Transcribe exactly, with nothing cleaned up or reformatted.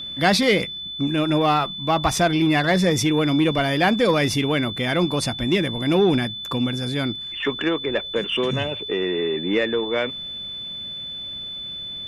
Galle no, no va, va a pasar línea recta a decir, bueno, miro para adelante, o va a decir, bueno, quedaron cosas pendientes, porque no hubo una conversación. Yo creo que las personas eh, dialogan